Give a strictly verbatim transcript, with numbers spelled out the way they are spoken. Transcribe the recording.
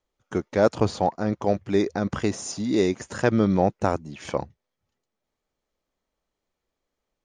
Que quatre sont incomplets, imprécis et extrêmement tardifs.